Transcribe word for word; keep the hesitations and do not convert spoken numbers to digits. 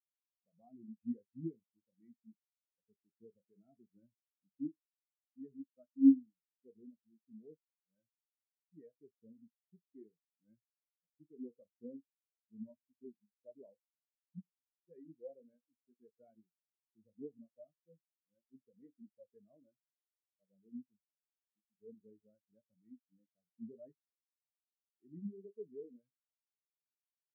trabalho no dia a dia, principalmente essas pessoas apenadas, né? E, e a gente está com um problema conosco, né? Que é a questão de super, né? A superlotação do nosso serviço estadual. E aí, embora, né, o secretário seja novo na pasta, né? Ele também é policial penal, né? Trabalhou muitos anos aí já diretamente, né? Em casos federais. Ele nos atendeu, né?